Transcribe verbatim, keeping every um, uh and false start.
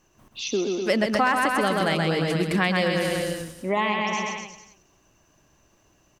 Shoot. In the classic love language, we kind of... Right.